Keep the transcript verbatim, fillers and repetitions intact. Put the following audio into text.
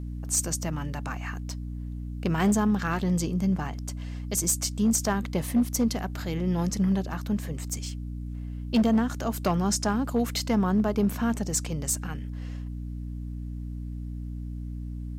das der Mann dabei hat. Gemeinsam radeln sie in den Wald. Es ist Dienstag, der fünfzehnten April neunzehnhundertachtundfünfzig. In der Nacht auf Donnerstag ruft der Mann bei dem Vater des Kindes an.